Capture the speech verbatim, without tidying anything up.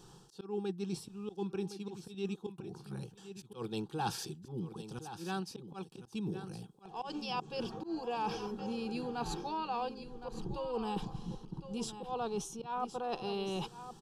Roma e dell'Istituto Comprensivo Federico Torre. Si torna in classe, dunque, tra speranza e qualche timore. Ogni apertura di, di una scuola, ogni portone di scuola che si apre è,